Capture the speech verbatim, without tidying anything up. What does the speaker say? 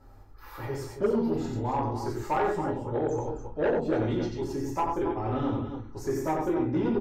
responde um simulado, você faz uma prova, obviamente você está preparando, você está aprendendo